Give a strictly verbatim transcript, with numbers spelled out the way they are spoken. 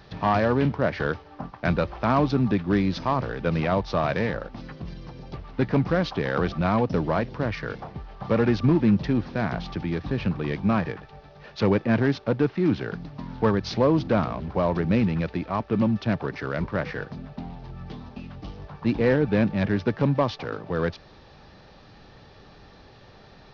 higher in pressure and a thousand degrees hotter than the outside air. The compressed air is now at the right pressure, but it is moving too fast to be efficiently ignited, so it enters a diffuser, where it slows down while remaining at the optimum temperature and pressure. The air then enters the combustor, where it's